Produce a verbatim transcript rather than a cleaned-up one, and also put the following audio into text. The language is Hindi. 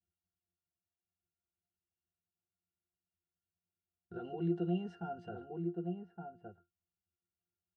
रंगोली तो नहीं है इसका आंसर, रंगोली तो नहीं है इसका आंसर।